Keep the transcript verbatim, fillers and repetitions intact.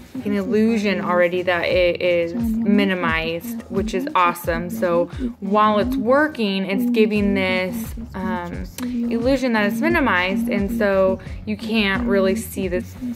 an illusion already that it is minimized, which is awesome. So while it's working, it's giving this um, illusion that it's minimized, and so you can't really see this